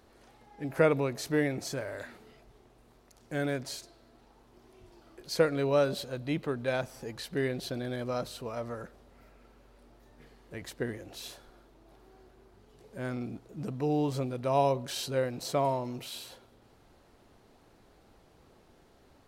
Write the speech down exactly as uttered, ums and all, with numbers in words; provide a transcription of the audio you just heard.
incredible experience there. And it's, it certainly was a deeper death experience than any of us will ever experience. And the bulls and the dogs there in Psalms